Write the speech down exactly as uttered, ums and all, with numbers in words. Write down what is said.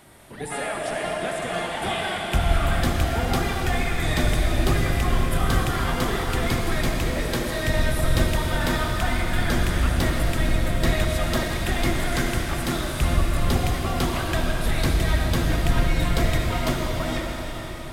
The soundtrack, let's go.